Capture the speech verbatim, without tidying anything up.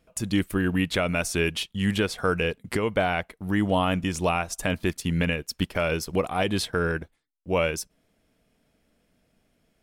to do for your reach out message. You just heard it. Go back, rewind these last ten, fifteen minutes, because what I just heard was